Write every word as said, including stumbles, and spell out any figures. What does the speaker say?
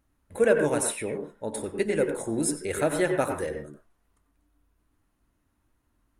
Collaboration entre Penélope Cruz et Javier Bardem.